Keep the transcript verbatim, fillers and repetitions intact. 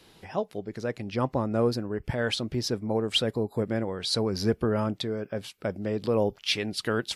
helpful because I can jump on those and repair some piece of motorcycle equipment or sew a zipper onto it. I've I've made little chin skirts